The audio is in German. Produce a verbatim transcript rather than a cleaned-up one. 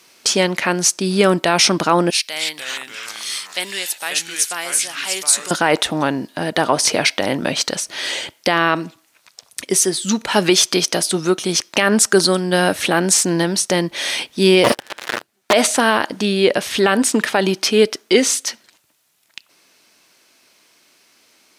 kannst, die hier und da schon braune Stellen haben. Wenn du jetzt beispielsweise Heilzubereitungen äh, daraus herstellen möchtest, da ist es super wichtig, dass du wirklich ganz gesunde Pflanzen nimmst, denn je besser die Pflanzenqualität ist,